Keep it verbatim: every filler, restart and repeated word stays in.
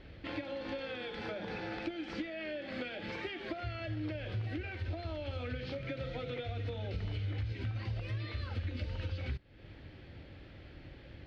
quarante-neuf, deuxième, Stéphane Lefranc, le champion de France de marathon.